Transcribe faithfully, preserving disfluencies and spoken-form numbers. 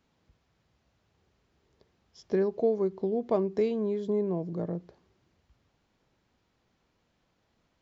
стрелковый клуб антей нижний новгород